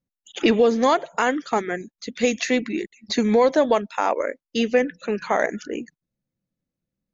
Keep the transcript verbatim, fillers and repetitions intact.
It was not uncommon to pay tribute to more than one power, even concurrently.